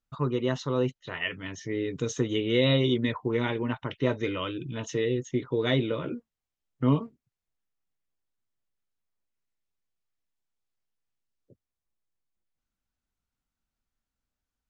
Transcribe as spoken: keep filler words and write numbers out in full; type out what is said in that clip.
quería solo distraerme, así. Entonces llegué y me jugué algunas partidas de LOL. No sé si jugáis LOL, ¿no?